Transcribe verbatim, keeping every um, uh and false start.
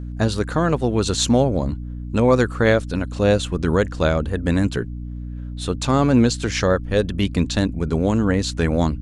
As the carnival was a small one, no other craft in a class with the Red Cloud had been entered, so Tom and Mister Sharp had to be content with the one race they won.